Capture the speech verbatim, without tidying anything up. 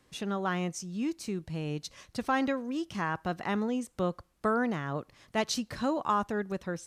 Alliance YouTube page to find a recap of Emily's book, Burnout, that she co-authored with her